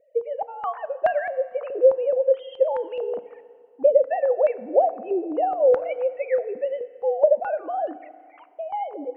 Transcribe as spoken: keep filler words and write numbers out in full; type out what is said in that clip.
Because I'll have a better understanding. You'll be able to show me in a better way what you know. And you figure we've been in school, what, about a month? And